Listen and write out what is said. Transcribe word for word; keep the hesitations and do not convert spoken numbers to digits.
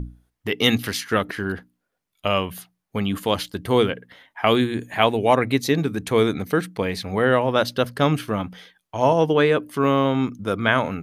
the infrastructure of when you flush the toilet, how you, how the water gets into the toilet in the first place, and where all that stuff comes from, all the way up from the mountain